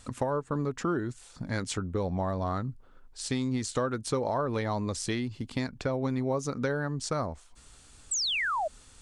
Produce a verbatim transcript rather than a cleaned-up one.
"Far from the truth," answered Bill Marline. "Seeing he started so early on the sea, he can't tell when he wasn't there himself."